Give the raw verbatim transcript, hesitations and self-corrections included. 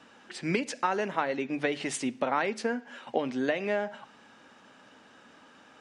mit allen Heiligen, welches die Breite und Länge